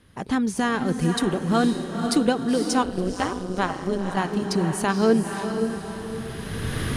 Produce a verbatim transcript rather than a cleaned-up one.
đã tham gia ở thế chủ động hơn, chủ động lựa chọn đối tác và vươn ra thị trường xa hơn.